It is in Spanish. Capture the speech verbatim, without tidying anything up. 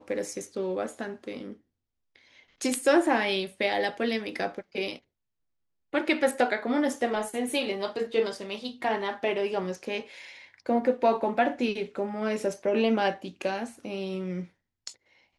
pero sí estuvo bastante chistosa y fea la polémica porque, porque pues toca como unos temas sensibles, ¿no? Pues yo no soy mexicana, pero digamos que como que puedo compartir como esas problemáticas. em,